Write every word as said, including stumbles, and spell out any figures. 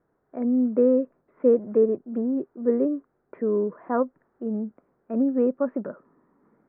and they said they'd be willing to help in any way possible.